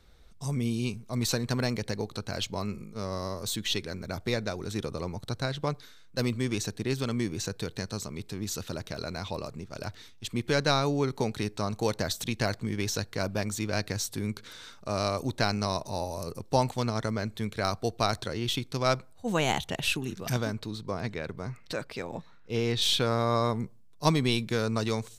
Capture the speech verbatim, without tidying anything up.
ami, ami szerintem rengeteg oktatásban uh, szükség lenne rá, például az irodalomoktatásban, de mint művészeti részben a művészettörténet az, amit visszafele kellene haladni vele. És mi például konkrétan kortárs street art művészekkel, Banksyvel kezdtünk, uh, utána a punk vonalra mentünk rá, a pop artra, és így tovább. Hova jártál suliba? Eventusba, Egerbe. Tök jó. És uh, ami még nagyon